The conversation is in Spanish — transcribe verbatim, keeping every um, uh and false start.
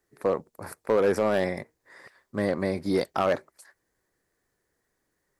Por, por eso me, me, me guié. A ver,